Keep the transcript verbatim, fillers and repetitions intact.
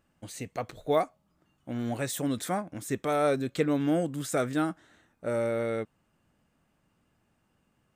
On sait pas pourquoi. On reste sur notre faim. On sait pas de quel moment, d'où ça vient. Euh...